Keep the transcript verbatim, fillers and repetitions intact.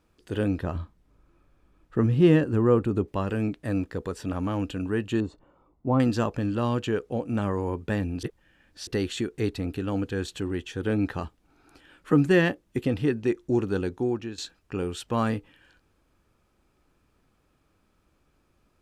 Trungka. From here, the road to the Parung and Kapatsana mountain ridges winds up in larger or narrower bends. It takes you eighteen kilometers to reach Trungka. From there, you can hit the Urdala Gorges close by,